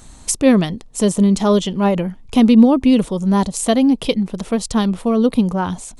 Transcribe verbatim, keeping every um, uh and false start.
Experiment, says an intelligent writer, can be more beautiful than that of setting a kitten for the first time before a looking glass.